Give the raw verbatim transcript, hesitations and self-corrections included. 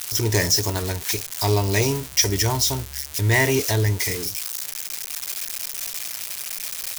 statunitense con Alan, K- Alan Lane, Chubby Johnson e Mary Ellen Kay.